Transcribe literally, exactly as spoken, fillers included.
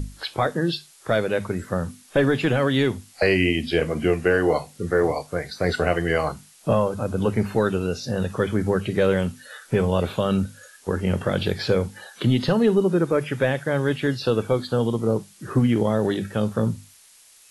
Partners, private equity firm. Hey, Richard, how are you? Hey, Jim, I'm doing very well. Doing very well. Thanks. Thanks for having me on. Oh, I've been looking forward to this. And, of course, we've worked together, and we have a lot of fun working on projects. So can you tell me a little bit about your background, Richard, so the folks know a little bit about who you are, where you've come from?